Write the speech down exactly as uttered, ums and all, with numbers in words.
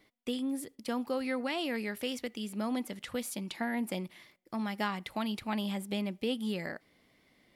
things don't go your way, or you're faced with these moments of twists and turns. And oh my God, twenty twenty has been a big year.